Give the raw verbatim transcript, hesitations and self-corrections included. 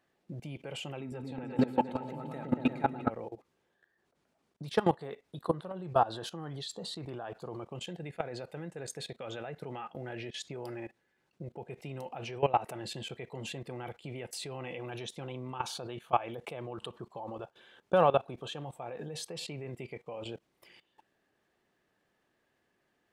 di personalizzazione delle foto all'interno di Camera Raw. Diciamo che i controlli base sono gli stessi di Lightroom, consente di fare esattamente le stesse cose. Lightroom ha una gestione un pochettino agevolata, nel senso che consente un'archiviazione e una gestione in massa dei file che è molto più comoda, però da qui possiamo fare le stesse identiche cose.